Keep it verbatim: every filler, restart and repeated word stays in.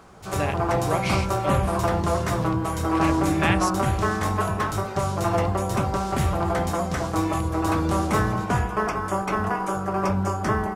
that rush of kind of mass.